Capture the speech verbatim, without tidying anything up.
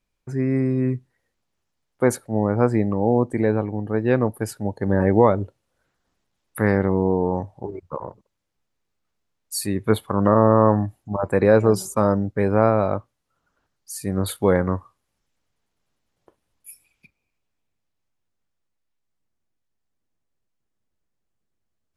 Sí, pues como esas inútiles, algún relleno, pues como que me da igual. Pero, uy, no. Sí, pues para una materia de esos tan pesada, sí no es bueno.